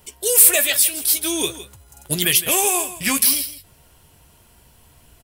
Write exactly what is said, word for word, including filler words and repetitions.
Ouf, la version de Kidou. On imagine... Oh, Yogi.